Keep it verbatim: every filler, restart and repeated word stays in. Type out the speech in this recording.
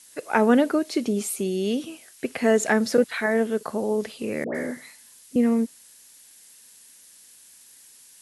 I want to go to D C because I'm so tired of the cold here. You know,